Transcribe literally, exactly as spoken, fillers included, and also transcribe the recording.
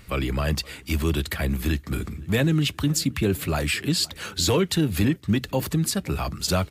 weil ihr meint, ihr würdet kein Wild mögen. Wer nämlich prinzipiell Fleisch isst, sollte Wild mit auf dem Zettel haben, sagt